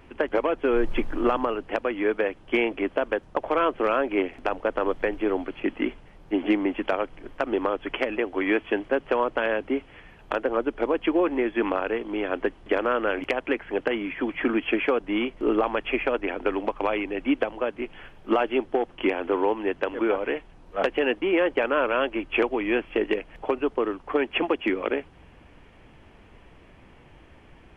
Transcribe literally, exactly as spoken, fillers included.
대바저 직 라말 대바 여배 겐게 답에 코란스랑게 담가담 벤지롬 붙이디 인지민지 다 담미마스 켈랭고 요신다 정화다야디 안당아저 배바치고 내지 말에 미한테 자나나 캐톨릭스 같다 이슈 출루 쳐셔디 라마 쳐셔디 한다 lumba 카바이네디 담가디 라진 pop키 한다 롬네 담고요레 사체네 디야 자나랑게 최고 요세제 콘조퍼를 콘 침버지요레